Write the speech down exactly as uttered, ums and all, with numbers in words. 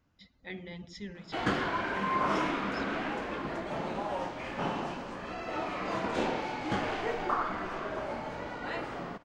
and Nancy Richard and Ross